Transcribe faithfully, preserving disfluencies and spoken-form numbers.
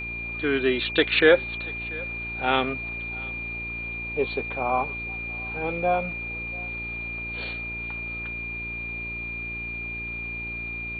do the stick shift. Um, here's the car, and um,